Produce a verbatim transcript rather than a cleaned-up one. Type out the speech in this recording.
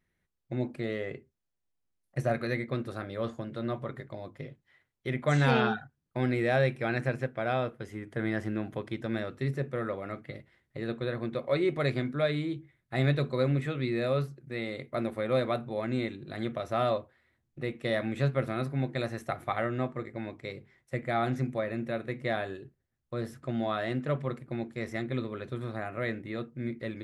como que estar de que con tus amigos juntos, ¿no? Porque como que ir con Sí, la, con la idea de que van a estar separados, pues sí termina siendo un poquito medio triste, pero lo bueno que ellos tocó estar juntos. Oye, y por ejemplo, ahí, a mí me tocó ver muchos videos de cuando fue lo de Bad Bunny el año pasado, de que a muchas personas como que las estafaron, ¿no? Porque como que se quedaban sin poder entrar de que al, pues como adentro, porque como que decían que los boletos los habían revendido mi- el